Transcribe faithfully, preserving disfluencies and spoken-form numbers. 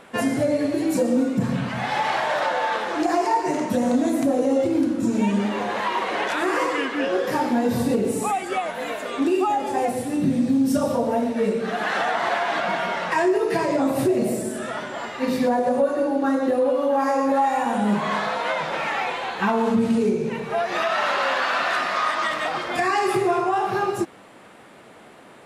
My face. Me that I sleep in Windsor for one day. And look at your face. If you are the only woman in the whole wide world, I will be gay. Guys, you are welcome to